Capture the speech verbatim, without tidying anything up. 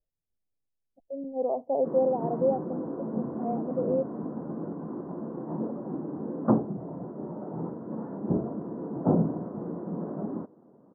إن رؤساء الدول العربية عشان يشوفوا هم هيعملوا إيه.